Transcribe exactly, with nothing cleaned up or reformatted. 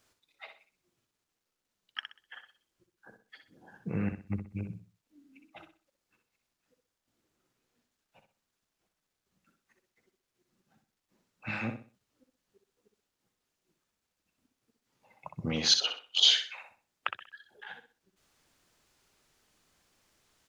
Mm, ujú. Mis sí.